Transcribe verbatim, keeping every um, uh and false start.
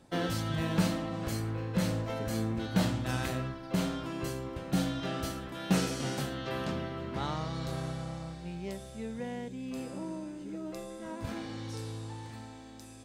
Mommy, if you're ready or you're